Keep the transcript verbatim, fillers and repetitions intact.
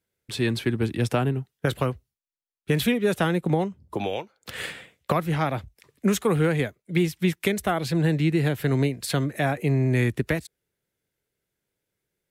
til Jens Philip Yazdanli nu. Lad os prøve. Jens Philip Yazdanli, godmorgen. Godmorgen. Godt, vi har dig. Nu skal du høre her. Vi, vi genstarter simpelthen lige det her fænomen, som er en øh, debat